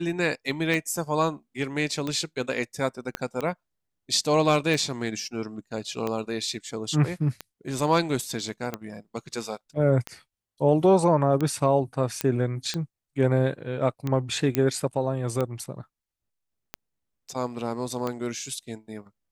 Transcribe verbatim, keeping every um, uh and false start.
Line, Emirates'e falan girmeye çalışıp ya da Etihad ya da Katar'a işte oralarda yaşamayı düşünüyorum birkaç yıl. Oralarda yaşayıp çalışmayı. E, zaman gösterecek harbi yani. Bakacağız artık. Evet. Oldu o zaman abi, sağ ol tavsiyelerin için. Gene e, aklıma bir şey gelirse falan yazarım sana. Tamamdır abi o zaman görüşürüz kendine iyi bak.